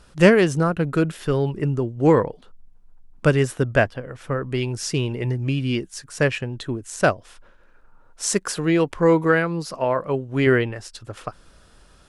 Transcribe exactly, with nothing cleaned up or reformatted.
There is not a good film in the world, but is the better for being seen in immediate succession to itself. Six reel programs are a weariness to the flesh.